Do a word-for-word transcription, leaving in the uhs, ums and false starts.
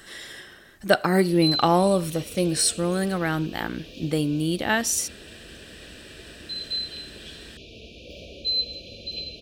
the arguing, all of the things swirling around them. They need us.